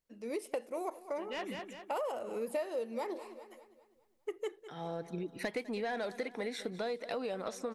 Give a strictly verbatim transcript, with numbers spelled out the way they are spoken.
دي مش هتروح، فاهم؟ بجد. اه، بسبب الملح. اه دي فاتتني بقى، انا قلت لك ماليش في الدايت قوي انا اصلا.